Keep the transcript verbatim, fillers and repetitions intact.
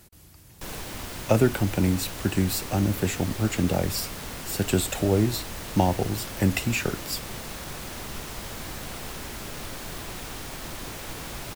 Other companies produce unofficial merchandise such as toys, models, and T-shirts.